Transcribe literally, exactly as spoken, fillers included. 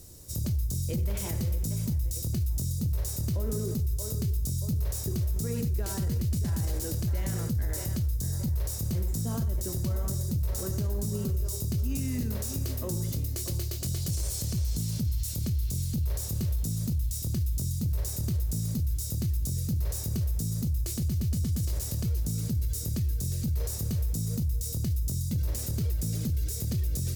if they have it, oh, the great God in the sky looked down on earth and saw that the world was only a huge ocean.